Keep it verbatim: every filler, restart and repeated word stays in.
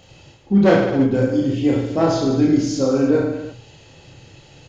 Coude à coude, ils firent face au demi-solde.